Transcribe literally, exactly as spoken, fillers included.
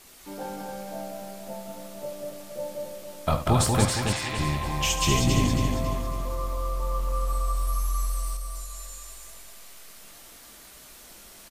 Апостольское чтение.